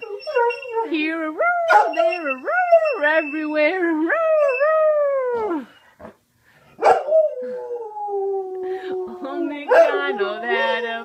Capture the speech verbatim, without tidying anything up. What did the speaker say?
Here a row, there a row, everywhere a row, row. Only kind of that.